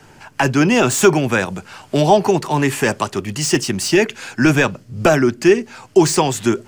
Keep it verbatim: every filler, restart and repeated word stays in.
a donné un second verbe. On rencontre en effet à partir du dix-septième siècle le verbe balloter au sens de